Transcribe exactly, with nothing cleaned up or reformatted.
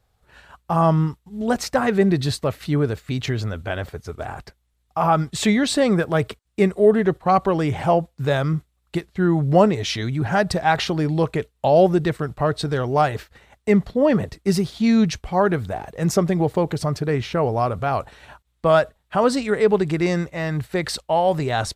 Um, let's dive into just a few of the features and the benefits of that. Um, so you're saying that, like, in order to properly help them get through one issue, you had to actually look at all the different parts of their life. Employment is a huge part of that, and something we'll focus on today's show a lot about. But how is it you're able to get in and fix all the aspects